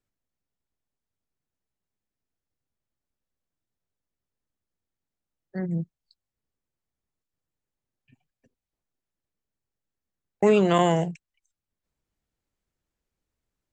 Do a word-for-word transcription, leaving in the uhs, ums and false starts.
Ujú. Uy, no.